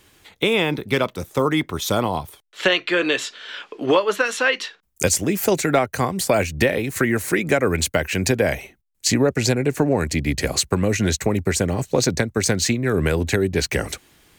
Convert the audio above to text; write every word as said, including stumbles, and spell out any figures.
And get up to thirty percent off. Thank goodness. What was that site? That's leafilter.com slash day for your free gutter inspection today. See representative for warranty details. Promotion is twenty percent off plus a ten percent senior or military discount.